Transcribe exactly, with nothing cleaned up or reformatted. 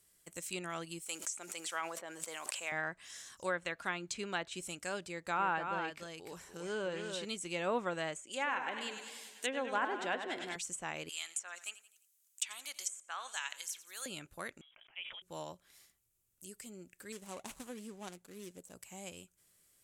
at the funeral, you think something's wrong with them, that they don't care. Or if they're crying too much, you think, oh, dear God, dear God like, like ugh, she needs to get over this. Yeah, yeah. I mean, there's, there's a lot of judgment in our society. And so I think trying to dispel that is really important. Well, you can grieve however you want to grieve. It's okay.